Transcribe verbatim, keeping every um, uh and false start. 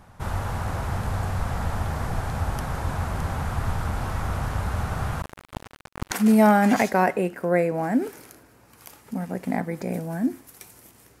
Neon, I got a gray one, more of like an everyday one.